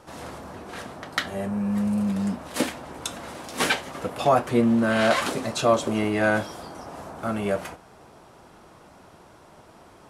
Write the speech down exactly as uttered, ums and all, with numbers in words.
Um, the piping, uh, I think they charged me uh, only a